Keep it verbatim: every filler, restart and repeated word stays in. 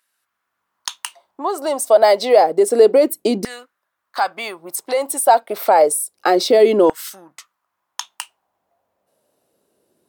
Muslims for Nigeria dey celebrate Eid-el-Kabir with plenty sacrifice and sharing of food.